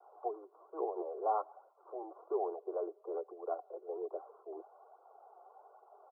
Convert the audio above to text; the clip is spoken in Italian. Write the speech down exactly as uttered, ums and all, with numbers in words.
posizione, la funzione che la letteratura è venuta a assumere.